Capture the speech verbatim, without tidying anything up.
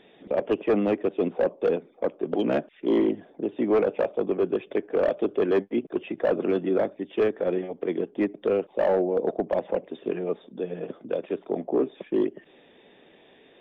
Apreciem noi că sunt foarte, foarte bune și, desigur, aceasta dovedește că atât elevii cât și cadrele didactice care i-au pregătit s-au ocupat foarte serios de, de acest concurs și